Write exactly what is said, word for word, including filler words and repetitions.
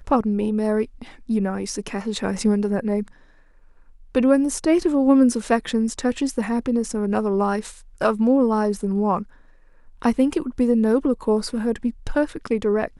Pardon me, Mary, you know I used to catechize you under that name. But when the state of a woman's affections touches the happiness of another life, of more lives than one, I think it would be the nobler course for her to be perfectly direct,